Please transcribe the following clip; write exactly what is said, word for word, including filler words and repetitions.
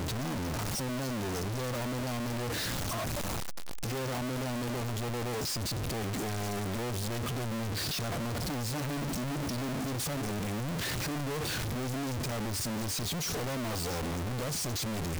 tamam mı? Ondan dolayı diğer ameli ameli diğer ameli ameli hocaları seçip de göz zevklerini yapmakta zihin, ilim, ilim, irfan öğrenin hem de gözüne hitap etsin diye seçmiş olamazlar mı? Bu da seçimidir.